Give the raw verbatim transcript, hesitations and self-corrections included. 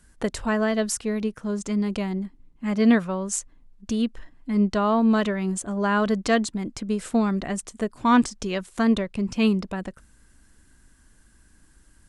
The twilight obscurity closed in again. At intervals, deep and dull mutterings allowed a judgment to be formed as to the quantity of thunder contained by the